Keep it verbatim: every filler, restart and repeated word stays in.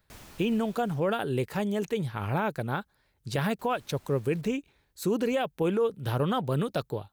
ᱤᱧ ᱱᱚᱝᱠᱟᱱ ᱦᱚᱲᱟᱜ ᱞᱮᱠᱷᱟ ᱧᱮᱞᱛᱮᱧ ᱦᱟᱦᱟᱲᱟ ᱟᱠᱟᱱᱟ ᱡᱟᱦᱟᱸᱭ ᱠᱚᱣᱟᱜ ᱪᱚᱠᱨᱚᱵᱨᱤᱫᱽᱫᱷᱤ ᱥᱩᱫᱽ ᱨᱮᱭᱟᱜ ᱯᱳᱭᱞᱳ ᱫᱷᱟᱨᱚᱱᱟ ᱵᱟᱹᱱᱩᱜ ᱛᱟᱠᱚᱣᱟ ᱾